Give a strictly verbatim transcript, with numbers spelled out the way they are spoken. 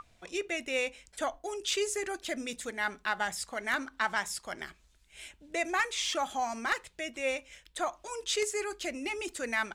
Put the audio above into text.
بده تا اون چیزی رو که میتونم عوض کنم عوض کنم. به من شهامت بده تا اون چیزی رو که نمیتونم